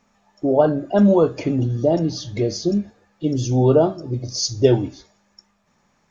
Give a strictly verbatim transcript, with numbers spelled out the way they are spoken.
Uɣalen am wakken llan iseggasen imezwura deg tesdawit.